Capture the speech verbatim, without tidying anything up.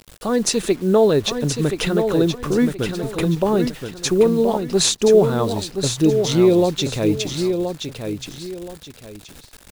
Scientific knowledge Scientific and mechanical knowledge improvement have combined improvement to unlock combined the storehouses of the geologic ages.